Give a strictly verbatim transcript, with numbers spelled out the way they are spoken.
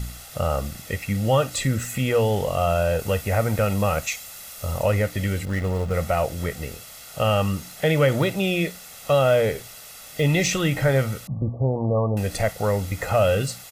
Um, if you want to feel uh, like you haven't done much, uh, all you have to do is read a little bit about Whitney. Um, anyway, Whitney uh, initially kind of became known in the tech world because